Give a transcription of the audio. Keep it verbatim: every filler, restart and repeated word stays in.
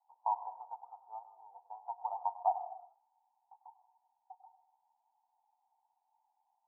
objetos de acusación y de defensa por ambas partes.